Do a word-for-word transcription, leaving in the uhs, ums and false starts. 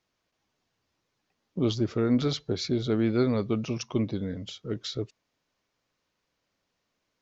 Les diferents espècies habiten a tots els continents, excepte l'Àfrica.